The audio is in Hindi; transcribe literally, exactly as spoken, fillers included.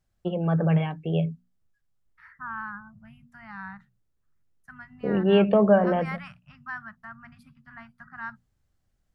की हिम्मत बढ़ जाती है। हाँ वही तो यार, समझ नहीं तो आ रहा। ये तो अब गलत यार है। एक बार बता, मनीषा की तो लाइफ तो खराब